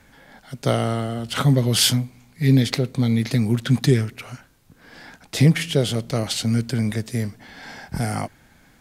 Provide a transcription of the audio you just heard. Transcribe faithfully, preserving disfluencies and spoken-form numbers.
одоо зохион байгуулсан энэ ажлууд маань нэлээд үр дүнтэй явж байгаа. Тийм ч учраас одоо бас өнөөдөр ингээд ийм